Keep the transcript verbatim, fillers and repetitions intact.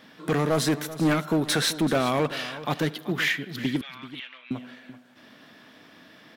prorazit nějakou cestu dál a teď už zbývá jenom